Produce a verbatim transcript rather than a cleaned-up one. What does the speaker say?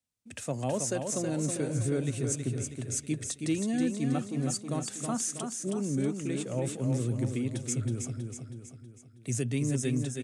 Mit Voraussetzungen für erhörliches Gebet. Es gibt Dinge, die machen es Gott fast unmöglich, auf unsere Gebete zu hören. Diese Dinge sind